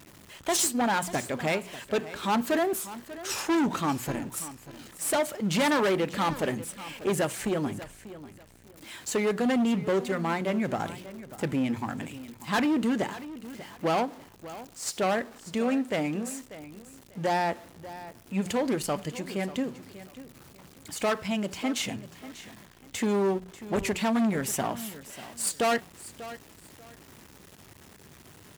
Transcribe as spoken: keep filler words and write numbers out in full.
That's just one aspect, okay? But confidence, true confidence, self-generated confidence is a feeling. So you're going to need both your mind and your body to be in harmony. How do you do that? Well, start doing things that you've told yourself that you can't do. Start paying attention to what you're telling yourself. Start